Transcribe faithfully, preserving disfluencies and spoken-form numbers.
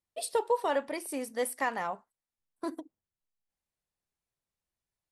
Estou por fora, eu preciso desse canal.